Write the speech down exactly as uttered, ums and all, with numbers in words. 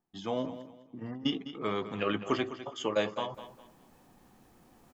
ils ont mis euh, comment dire, les projecteurs sur la F un.